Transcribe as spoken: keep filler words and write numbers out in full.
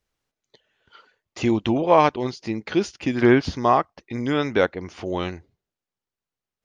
Theodora hat uns den Christkindlesmarkt in Nürnberg empfohlen.